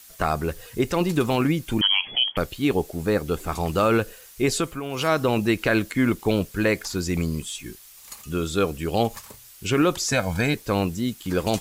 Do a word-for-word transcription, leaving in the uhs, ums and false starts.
table, étendit devant lui tout le papier recouvert de farandole et se plongea dans des calculs complexes et minutieux. Deux heures durant, je l'observais tandis qu'il remplissait